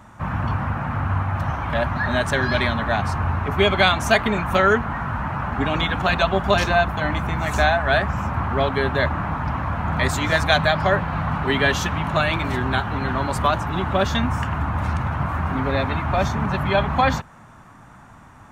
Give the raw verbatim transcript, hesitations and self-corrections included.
Okay, and that's everybody on the grass. If we have a guy on second and third, we don't need to play double play depth or anything like that, right? We're all good there. Okay, so you guys got that part where you guys should be playing and you're not in your normal spots. Any questions? Anybody have any questions? If you have a question.